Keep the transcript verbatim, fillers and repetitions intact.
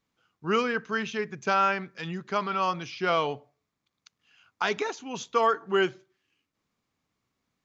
Really appreciate the time and you coming on the show. I guess we'll start with